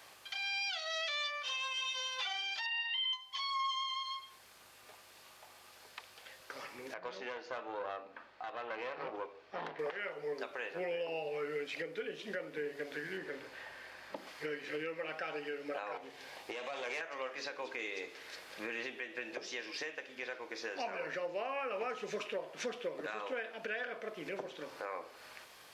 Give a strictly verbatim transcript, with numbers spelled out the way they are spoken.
Ha considerado abans la guerra o després? No, si canté, si canté, canté, canté. Jo marcari, jo marcari. I abans la guerra, allora che sa che, per esempio, in trentasei o sette, chi che sa che se... Ah, ma già va, là va, su Fostrotto, Fostrotto, après era partito, Fostrotto.